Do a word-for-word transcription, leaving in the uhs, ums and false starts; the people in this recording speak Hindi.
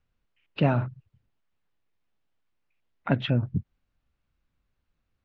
क्या? अच्छा।